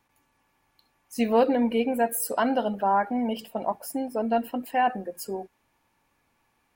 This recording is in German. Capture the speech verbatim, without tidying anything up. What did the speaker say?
Sie wurden im Gegensatz zu anderen Wagen nicht von Ochsen, sondern von Pferden gezogen.